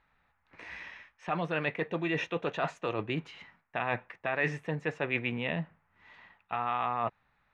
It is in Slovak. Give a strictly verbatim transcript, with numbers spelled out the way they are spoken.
Samozrejme, keď to budeš toto často robiť, tak tá rezistencia sa vyvinie a